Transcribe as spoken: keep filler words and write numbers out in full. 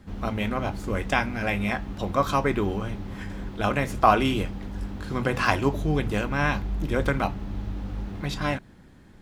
มาเม้นว่าแบบสวยจังอะไรเงี้ยผมก็เข้าไปดูแล้วในสตอรี่คือมันไปถ่ายรูปคู่กันเยอะมากเยอะจนแบบไม่ใช่